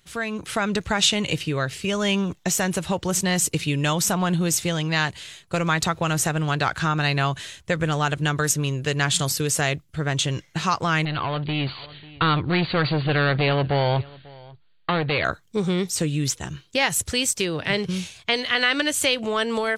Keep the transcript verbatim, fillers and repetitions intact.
suffering from depression, if you are feeling a sense of hopelessness, if you know someone who is feeling that, go to my talk ten seventy-one dot com. And I know there have been a lot of numbers. I mean, the National Suicide Prevention Hotline and all of these um, resources that are available are there. Mm-hmm. So use them. Yes, please do. And mm-hmm. and and I'm going to say one more